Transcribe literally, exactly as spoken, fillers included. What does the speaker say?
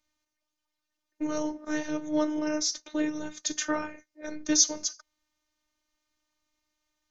Well, I have one last play left to try, and this one's